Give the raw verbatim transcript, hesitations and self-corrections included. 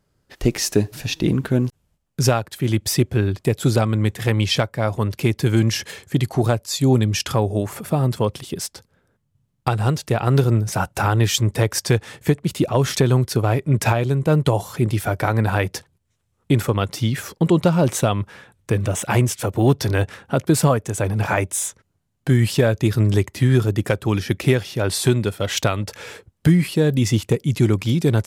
Texte verstehen können. Sagt Philipp Sippel, der zusammen mit Remy Schackar und Käthe Wünsch für die Kuration im Strauhof verantwortlich ist. Anhand der anderen satanischen Texte führt mich die Ausstellung zu weiten Teilen dann doch in die Vergangenheit. Informativ und unterhaltsam, denn das einst Verbotene hat bis heute seinen Reiz. Bücher, deren Lektüre die katholische Kirche als Sünde verstand, Bücher, die sich der Ideologie der